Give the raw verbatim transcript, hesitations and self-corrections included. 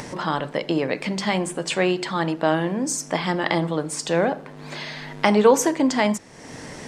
part of the ear. It contains the three tiny bones, the hammer, anvil and stirrup, and it also contains